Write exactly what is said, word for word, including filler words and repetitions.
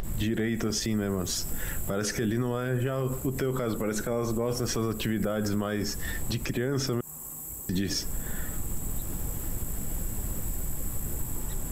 direito, assim, né, mas parece que ali não é já o teu caso, parece que elas gostam dessas atividades mais de criança, diz.